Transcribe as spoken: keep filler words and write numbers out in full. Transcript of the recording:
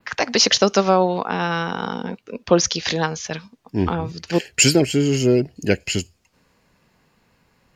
tak by się kształtował e, polski freelancer. Mhm. W dwu... Przyznam szczerze, że jak przy...